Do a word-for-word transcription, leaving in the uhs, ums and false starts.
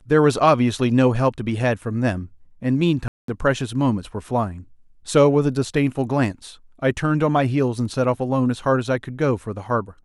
There was obviously no help to be had from them, and meantime the precious moments were flying. So, with a disdainful glance, I turned on my heels and set off alone as hard as I could go for the harbor.